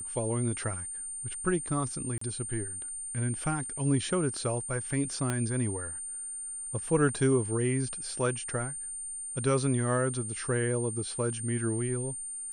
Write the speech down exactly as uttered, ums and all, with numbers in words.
following the track, which pretty constantly disappeared, and in fact only showed itself by faint signs anywhere. A foot or two of raised sledge track, a dozen yards of the trail of the sledge meter wheel,